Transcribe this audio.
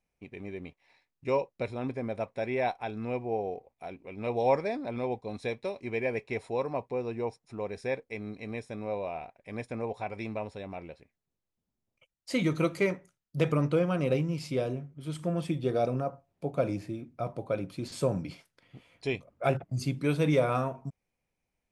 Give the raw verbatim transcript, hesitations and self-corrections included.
y de mí, de mí. Yo personalmente me adaptaría al nuevo, al, al nuevo orden, al nuevo concepto y vería de qué forma puedo yo florecer en, en este nueva, en este nuevo jardín, vamos a llamarle así. Sí, yo creo que de pronto de manera inicial, eso es como si llegara un apocalipsis, apocalipsis zombie. Sí, Al principio sería